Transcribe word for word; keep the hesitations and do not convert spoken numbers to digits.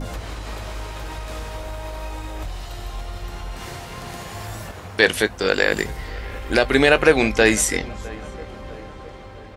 Perfecto, dale, dale. La primera pregunta dice,